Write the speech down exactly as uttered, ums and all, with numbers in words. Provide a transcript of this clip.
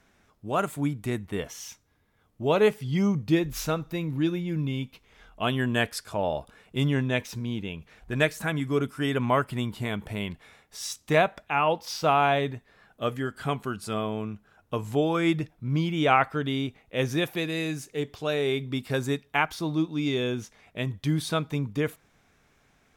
What if we did this? What if you did something really unique on your next call, in your next meeting, the next time you go to create a marketing campaign? Step outside of your comfort zone. Avoid mediocrity as if it is a plague, because it absolutely is, and do something different.